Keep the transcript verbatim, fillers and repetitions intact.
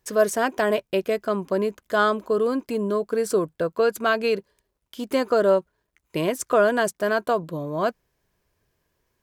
पांच वर्सां ताणें एके कंपनींत काम करून ती नोकरी सोडटकच मागीर कितें करप तेंच कळनासतना तो भोंवत